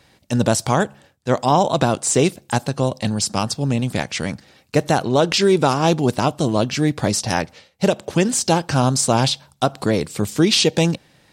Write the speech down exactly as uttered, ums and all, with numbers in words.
And the best part? They're all about safe, ethical, and responsible manufacturing. Get that luxury vibe without the luxury price tag. Hit up quince.com slash upgrade for free shipping